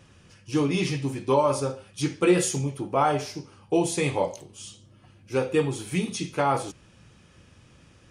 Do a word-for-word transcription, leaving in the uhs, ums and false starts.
de origem duvidosa, de preço muito baixo ou sem rótulos. Já temos vinte casos